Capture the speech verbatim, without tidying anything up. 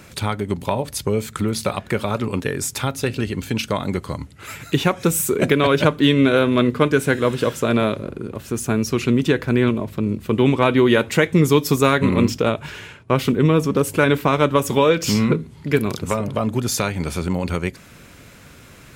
Tage gebraucht, zwölf Klöster abgeradelt und er ist tatsächlich im Vinschgau angekommen. Ich habe das, genau, ich habe ihn, äh, man konnte es ja, glaube ich, auf seiner, auf seinen Social-Media-Kanälen und auch von, von Domradio ja tracken sozusagen, mhm. und da war schon immer so das kleine Fahrrad, was rollt. Mhm. Genau. Das war, war ein gutes Zeichen, dass das immer unterwegs